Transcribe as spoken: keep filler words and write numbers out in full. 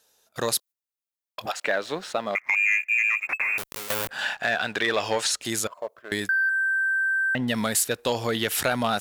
аскезу, саме Андрій Лаговський захоплює святого Єфрема